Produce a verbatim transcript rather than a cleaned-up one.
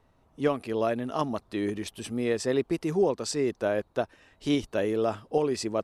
jonkinlainen ammattiyhdistysmies, eli piti huolta siitä, että hiihtäjillä olisivat